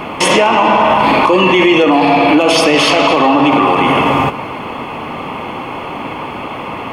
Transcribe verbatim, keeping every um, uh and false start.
cristiano condividono la stessa corona di gloria.